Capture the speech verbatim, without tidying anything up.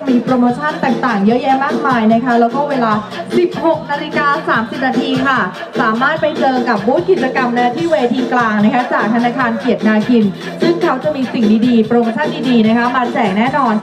มีโปรโมชั่นต่างๆเยอะแยะมากมายนะคะแล้วก็เวลา สิบหกนาฬิกาสามสิบนาทีค่ะสามารถไปเจอกับบูธกิจกรรมนะที่เวทีกลางนะคะจากธนาคารเกียรตินาคินซึ่งเขาจะมีสิ่งดีๆโปรโมชั่นดีๆนะคะมาแจกแน่นอน